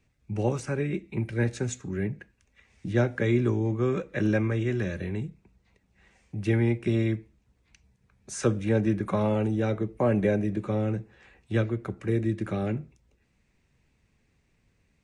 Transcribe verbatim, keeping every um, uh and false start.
बहुत सारे international student या कई लोग एल एम आई ए लै रहे ने, जिवें कि सब्जियां दी दुकान या कोई भांडियां दी दुकान या कोई कपड़े दी दुकान।